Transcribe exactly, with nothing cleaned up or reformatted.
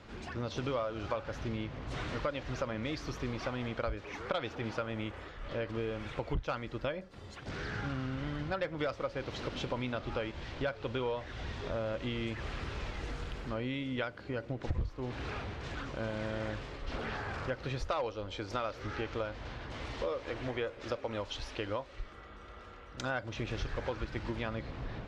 To znaczy była już walka z tymi, dokładnie w tym samym miejscu, z tymi samymi, prawie, prawie z tymi samymi jakby pokurczami tutaj. No ale jak mówię, Asura sobie to wszystko przypomina tutaj, jak to było e, i no i jak, jak mu po prostu e, jak to się stało, że on się znalazł w tym piekle, bo jak mówię, zapomniał wszystkiego. A jak musimy się szybko pozbyć tych gównianych